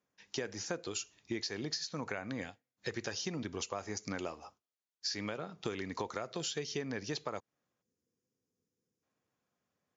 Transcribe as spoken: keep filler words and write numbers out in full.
Και αντιθέτως, οι εξελίξεις στην Ουκρανία επιταχύνουν την προσπάθεια στην Ελλάδα. Σήμερα, το ελληνικό κράτος έχει ενεργές παραγωγές